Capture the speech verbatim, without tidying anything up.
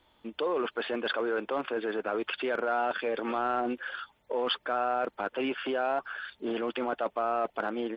todos los presidentes que ha habido entonces, desde David Sierra, Germán, Óscar, Patricia, y la última etapa para mí